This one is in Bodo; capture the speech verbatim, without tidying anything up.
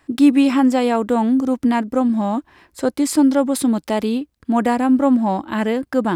गिबि हानजायाव दं रुपनाथ ब्रह्म, सतिश चन्द्र बसुमतारी, मदाराम ब्रह्म आरो गोबां।